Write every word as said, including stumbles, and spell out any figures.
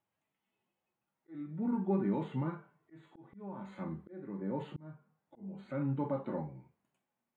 El burgo de Osma escogió a San Pedro de Osma como santo patrón.